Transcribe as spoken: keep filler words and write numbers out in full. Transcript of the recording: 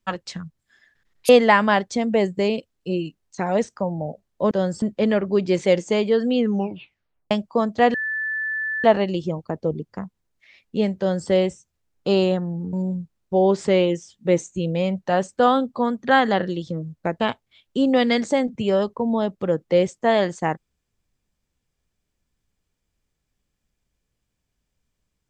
marcha, en la marcha en vez de, eh, ¿sabes? Como entonces enorgullecerse ellos mismos en contra de la religión católica. Y entonces, em, poses, vestimentas, todo en contra de la religión católica y no en el sentido de como de protesta, de alzar